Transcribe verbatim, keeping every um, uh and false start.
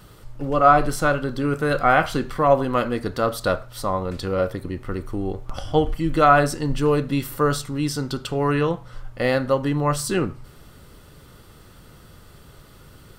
what I decided to do with it, I actually probably might make a dubstep song into it. I think it'd be pretty cool. Hope you guys enjoyed the first Reason tutorial, and there'll be more soon.